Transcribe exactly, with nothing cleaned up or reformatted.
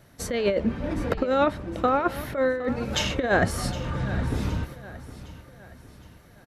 Say it. Puff, puff or chest?